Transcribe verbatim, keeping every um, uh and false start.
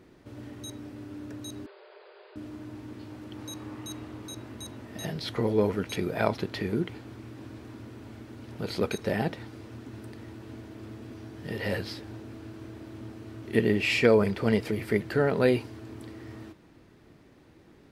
And scroll over to altitude. Let's look at that. It has, it is showing twenty-three feet currently.